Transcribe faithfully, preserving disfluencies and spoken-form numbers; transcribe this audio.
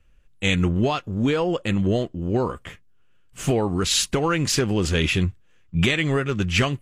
and what will and won't work for restoring civilization, getting rid of the junk